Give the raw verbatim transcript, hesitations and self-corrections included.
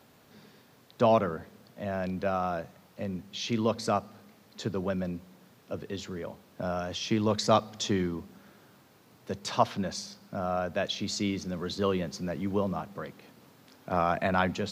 daughter, and, uh, and she looks up to the women of Israel. Uh, she looks up to the toughness uh, that she sees and the resilience, and that you will not break. Uh, and I'm just